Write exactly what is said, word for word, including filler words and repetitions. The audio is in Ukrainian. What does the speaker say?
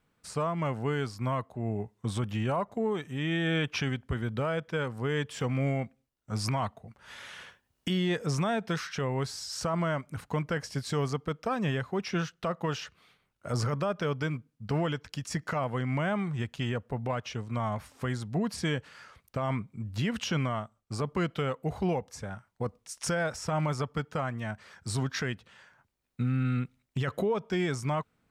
саме ви знаку Зодіаку і чи відповідаєте ви цьому знаку? І знаєте що, ось саме в контексті цього запитання я хочу також згадати один доволі такий цікавий мем, який я побачив на Фейсбуці. Там дівчина запитує у хлопця, от це саме запитання звучить, якого ти знаку